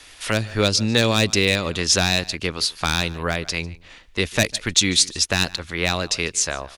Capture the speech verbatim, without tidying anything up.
For who has no idea or desire to give us fine writing, the effect produced is that of reality itself.